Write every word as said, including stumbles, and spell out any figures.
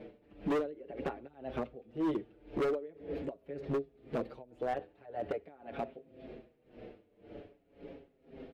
ดูรายละเอียดต่างๆได้นะครับผมที่ ดับเบิลยู ดับเบิลยู ดับเบิลยู ดอท เฟซบุ๊ก ดอท คอม สแลช ไทยแลนด์ ไทก้า นะครับผม